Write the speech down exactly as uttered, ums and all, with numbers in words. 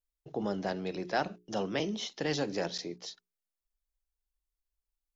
Un comandant militar d'almenys tres exèrcits.